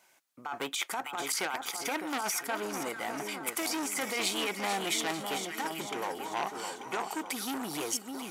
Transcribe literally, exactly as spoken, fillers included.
Babička patřila k těm laskavým lidem, kteří se drží jedné myšlenky tak dlouho, dokud jim je